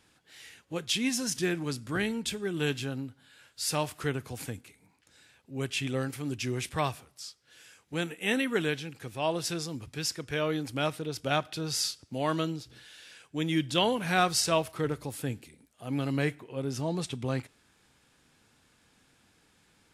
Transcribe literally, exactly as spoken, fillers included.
What Jesus did was bring to religion self-critical thinking, which he learned from the Jewish prophets. When any religion, Catholicism, Episcopalians, Methodists, Baptists, Mormons, when you don't have self-critical thinking, I'm going to make what is almost a blank